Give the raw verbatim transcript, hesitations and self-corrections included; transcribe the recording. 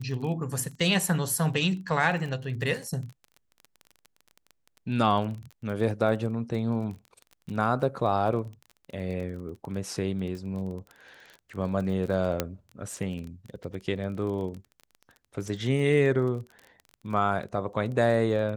de lucro, você tem essa noção bem clara dentro da tua empresa? Não, na verdade eu não tenho nada claro. É, eu comecei mesmo de uma maneira assim, eu tava querendo fazer dinheiro, mas tava com a ideia,